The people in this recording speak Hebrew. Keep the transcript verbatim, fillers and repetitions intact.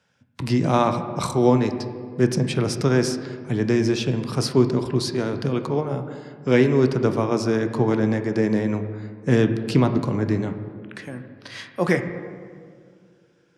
הפגיעה הכרונית בעצם של הסטרס על ידי זה שהם חשפו את האוכלוסייה יותר לקורונה, ראינו את הדבר הזה קורה לנגד עינינו כמעט בכל מדינה. כן. אוקיי.